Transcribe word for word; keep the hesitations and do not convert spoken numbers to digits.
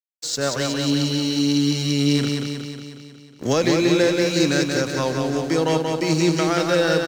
السعير وللذين كفروا بربهم عذاب